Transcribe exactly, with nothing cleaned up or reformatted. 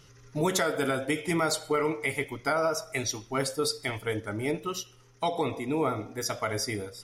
Muchas de las víctimas fueron ejecutadas en supuestos enfrentamientos o continúan desaparecidas.